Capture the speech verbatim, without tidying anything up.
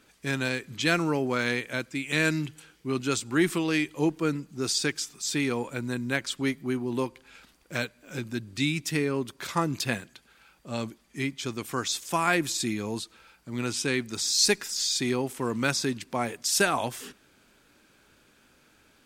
in a general way. At the end, we'll just briefly open the sixth seal, and then next week we will look at the detailed content of each of the first five seals. I'm going to save the sixth seal for a message by itself.